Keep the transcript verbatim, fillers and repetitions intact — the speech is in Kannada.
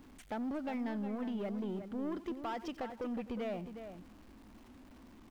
ಸ್ತಂಭಗಳನ್ನ ನೋಡಿ ಅಲ್ಲಿ ಪೂರ್ತಿ ಪಾಚಿ ಕಟ್ಕೊಂಡ್ಬಿಟ್ಟಿದೆ.